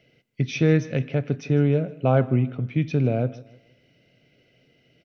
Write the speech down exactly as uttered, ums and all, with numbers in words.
It shares a cafeteria, library, computer labs,